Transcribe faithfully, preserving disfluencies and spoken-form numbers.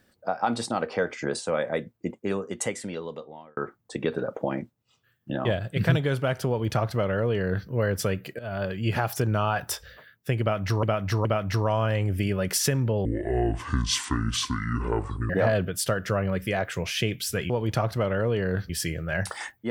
uh, I'm just not a caricaturist, so I, I it, it it takes me a little bit longer to get to that point. You know? Yeah, it kind of goes back to what we talked about earlier, where it's like uh, you have to not think about draw, about draw, about drawing the like symbol of his face that you have in your yeah. head, but start drawing like the actual shapes that you, what we talked about earlier you see in there. Yeah.